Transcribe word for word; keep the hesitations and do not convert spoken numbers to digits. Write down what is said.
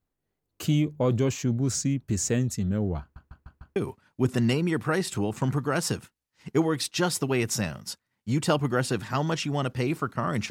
Kí ọjọ́ ṣubú sí pẹ̀sẹ́ǹtì mẹ́wàá. With the Name Your Price tool from Progressive. It works just the way it sounds. You tell Progressive how much you want to pay for car insurance.